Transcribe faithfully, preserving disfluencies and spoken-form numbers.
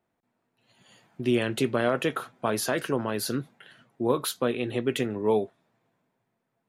The antibiotic bicyclomycin works by inhibiting Rho.